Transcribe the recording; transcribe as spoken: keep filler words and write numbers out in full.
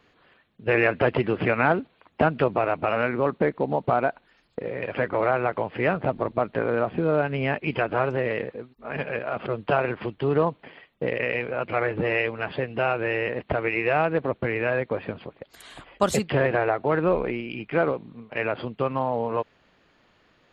de lealtad institucional, tanto para parar el golpe como para eh, recobrar la confianza por parte de la ciudadanía y tratar de eh, afrontar el futuro eh, a través de una senda de estabilidad, de prosperidad y de cohesión social. Por si... Este era el acuerdo y, y claro, el asunto no lo